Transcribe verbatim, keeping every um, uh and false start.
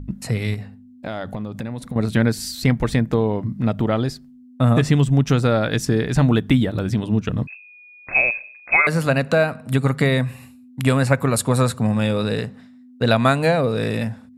Sí. Uh, cuando tenemos conversaciones cien por ciento naturales, uh-huh. decimos mucho esa, ese, esa muletilla, la decimos mucho, ¿no? Esa es la neta. Yo creo que yo me saco las cosas como medio de, de la manga o de...